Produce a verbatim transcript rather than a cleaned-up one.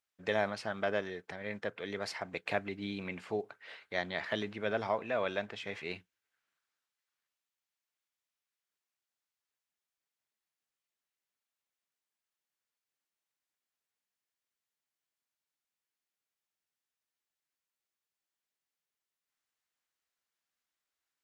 أبدلها مثلًا بدل التمارين اللي أنت بتقول لي باسحب بالكابل دي من فوق، يعني أخلّي دي بدالها عُقلة والّا أنت شايف إيه؟